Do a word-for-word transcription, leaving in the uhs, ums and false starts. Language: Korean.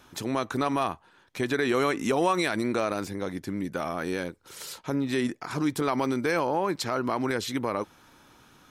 정말 그나마 계절의 여, 여왕이 아닌가라는 생각이 듭니다. 예. 한 이제 하루 이틀 남았는데요. 잘 마무리하시기 바라고.